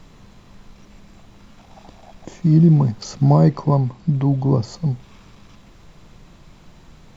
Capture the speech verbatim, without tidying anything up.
фильмы с майклом дугласом